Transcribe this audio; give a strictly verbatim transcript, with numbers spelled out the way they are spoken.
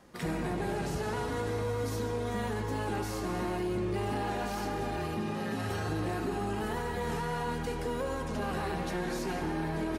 Karena bersamamu semua terasa indah. Pada bulan hatiku telah hancur.